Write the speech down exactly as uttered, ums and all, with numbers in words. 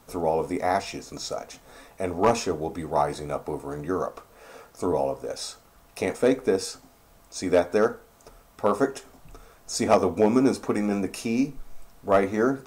through all of the ashes and such. And Russia will be rising up over in Europe through all of this. Can't fake this. See that there? Perfect. See how the woman is putting in the key right here